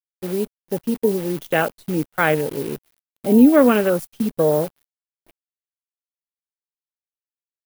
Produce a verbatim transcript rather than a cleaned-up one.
the, the people who reached out to me privately. And you were one of those people.